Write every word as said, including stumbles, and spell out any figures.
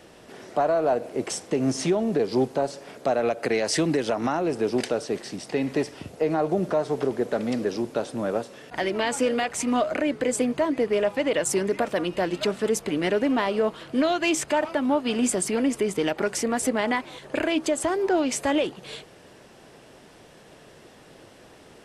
para la extensión de rutas, para la creación de ramales de rutas existentes, en algún caso creo que también de rutas nuevas. Además, el máximo representante de la Federación Departamental de Choferes Primero de Mayo no descarta movilizaciones desde la próxima semana, rechazando esta ley.